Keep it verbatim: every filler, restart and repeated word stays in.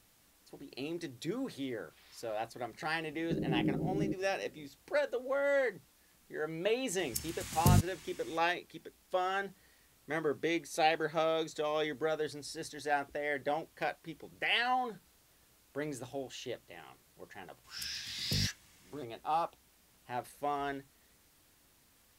That's what we aim to do here. So that's what I'm trying to do, and I can only do that if you spread the word. You're amazing. Keep it positive, keep it light, keep it fun. Remember, big cyber hugs to all your brothers and sisters out there. Don't cut people down. Brings the whole ship down. We're trying to bring it up, have fun,